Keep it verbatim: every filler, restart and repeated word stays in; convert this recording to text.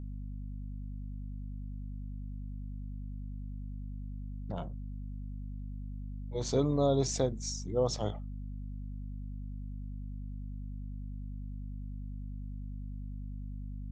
نعم. وصلنا للسادس، إجابة صحيحة.